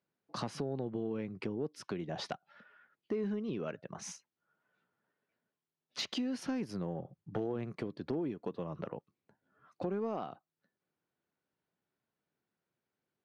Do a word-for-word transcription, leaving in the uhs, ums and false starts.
仮想の望遠鏡を作り出したっていうふうに言われてます。地球サイズの望遠鏡ってどういうことなんだろう。これは